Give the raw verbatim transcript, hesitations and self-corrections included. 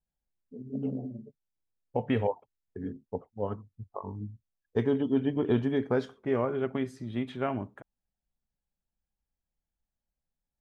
Pop rock. Ele- Pop rock. Então, é que eu digo, eu digo, eu digo eclético porque, olha, eu já conheci gente já, mano.